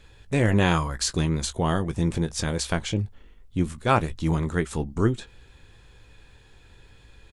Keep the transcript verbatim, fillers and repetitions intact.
"There now," exclaimed the squire with infinite satisfaction. "You've got it, you ungrateful brute."